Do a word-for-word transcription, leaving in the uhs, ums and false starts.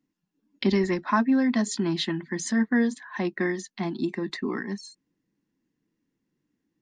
It is a popular destination for surfers, hikers, and eco-tourists.